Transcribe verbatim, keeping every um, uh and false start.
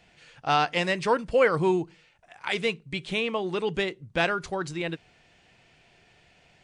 Uh, and then Jordan Poyer, who I think became a little bit better towards the end of